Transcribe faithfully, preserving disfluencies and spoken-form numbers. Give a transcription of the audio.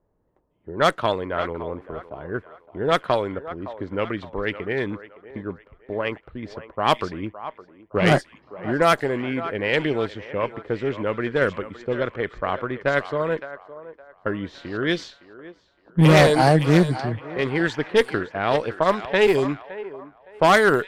You're not calling nine one one for a fire. You're not calling the police because nobody's breaking in to your blank piece of property, right? You're not going to need an ambulance to show up because there's nobody there, but you still got to pay property tax on it? Are you serious? Yeah, and, I agree with you. And here's the kicker, Al. If I'm paying fire